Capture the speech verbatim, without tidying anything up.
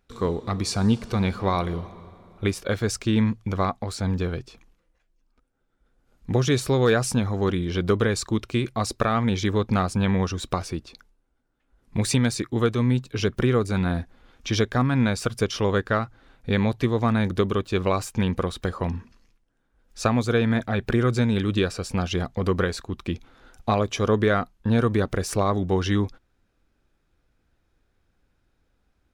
aby sa nikto nechválil. List Efeským dva osem deväť. Božie slovo jasne hovorí, že dobré skutky a správny život nás nemôžu spasiť. Musíme si uvedomiť, že prirodzené, čiže kamenné srdce človeka je motivované k dobrote vlastným prospechom. Samozrejme, aj prirodzení ľudia sa snažia o dobré skutky, ale čo robia, nerobia pre slávu Božiu,